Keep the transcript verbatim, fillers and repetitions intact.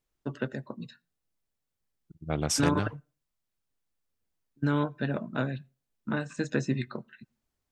tu propia comida. La No, alacena. no, pero a ver, más específico.